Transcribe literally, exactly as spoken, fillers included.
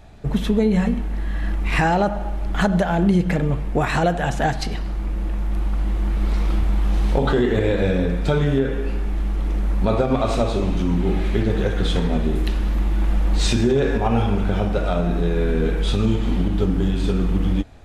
ku sugan yahay xaalad hadda aan dhihi karno waa xaalad asaasi ah. Okay, taliya madama asaas uu joogo ciidanka cirka Soomaaliyeed sidee macnaha marka hadda aad sanadkii ugu dambeeyay sanad guddi